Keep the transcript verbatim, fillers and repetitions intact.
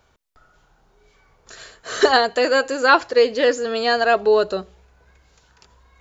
тогда ты завтра идешь за меня на работу